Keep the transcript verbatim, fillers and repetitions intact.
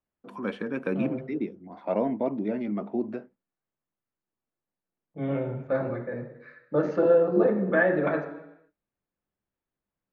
ادخل اشارك اجيب مم. ميداليه، ما حرام برضو يعني المجهود ده. مم. فاهمك، أيوة. بس آه، والله عادي الواحد